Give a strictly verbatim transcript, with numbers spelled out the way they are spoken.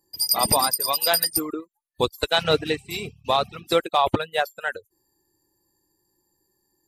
పాపం ఆ శివంగాన్ని చూడు, పుస్తకాన్ని వదిలేసి బాత్రూమ్ తోటి కాపులం చేస్తున్నాడు.